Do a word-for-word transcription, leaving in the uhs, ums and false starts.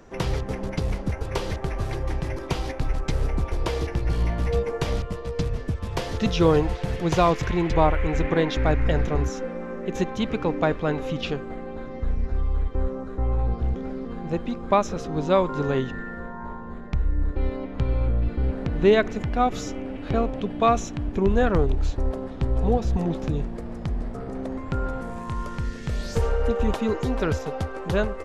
The joint without screen bar in the branch pipe entrance. It's a typical pipeline feature. The peak passes without delay. The active cuffs help to pass through narrowings more smoothly. If you feel interested, then